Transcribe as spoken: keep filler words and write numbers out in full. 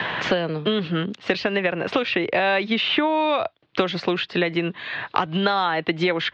цену. Угу, совершенно верно. Слушай, еще тоже слушатель один, одна эта девушка